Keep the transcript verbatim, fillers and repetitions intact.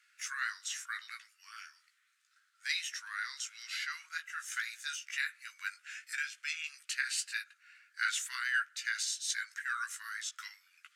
trials for a little while. These trials will show that your faith is genuine. It is being tested as fire tests and purifies gold.